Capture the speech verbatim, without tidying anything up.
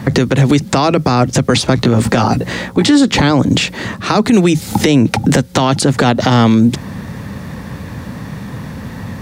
But have we thought about the perspective of God, which is a challenge? How can we think the thoughts of God? Um,